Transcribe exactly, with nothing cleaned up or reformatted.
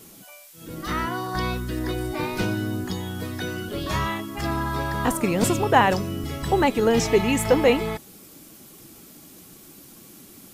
As crianças mudaram. O McLanche Feliz também.